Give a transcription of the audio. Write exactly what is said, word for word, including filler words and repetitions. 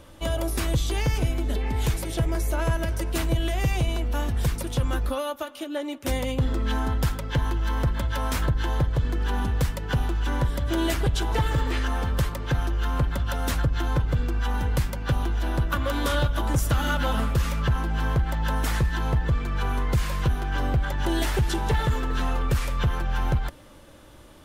I don't see a shade. Switch on my side, I take any lane. I switch on my cup, I kill any pain. Look what you done. I'm a motherfucking star boy. Look what you done.